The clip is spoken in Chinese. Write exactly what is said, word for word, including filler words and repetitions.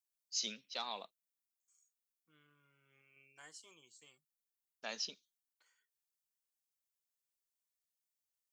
行，想好了。嗯，男性女性？男性。